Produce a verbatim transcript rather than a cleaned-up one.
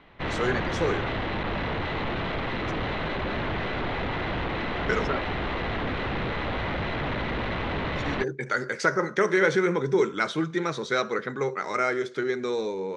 episodio en episodio. Pero, o sea, sí, está, exactamente, creo que iba a decir lo mismo que tú. Las últimas, o sea, por ejemplo, ahora yo estoy viendo